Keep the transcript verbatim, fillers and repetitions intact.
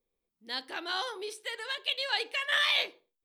仲間を見捨てるわけにはいかない。